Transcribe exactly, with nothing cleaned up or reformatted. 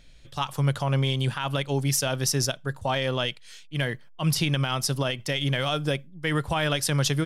platform economy and you have like all these services that require like, you know, umpteen amounts of like data, you know, like they require like so much of your